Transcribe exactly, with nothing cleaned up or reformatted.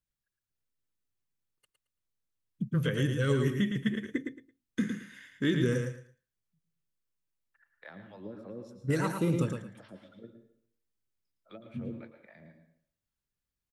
بعيد قوي. ايه ده؟ يا عم والله خلاص انت بيلعب فين طيب؟ انت حرفيا. لا مش هقول لك يعني.